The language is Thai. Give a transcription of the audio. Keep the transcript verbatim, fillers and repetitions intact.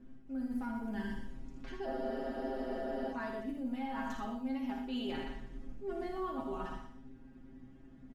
มึงฟังกูนะถ้าเกิดตายโดยที่มึงไม่ได้รักเขาไม่ได้แฮปปี้อ่ะมันไม่รอดหรอกวะ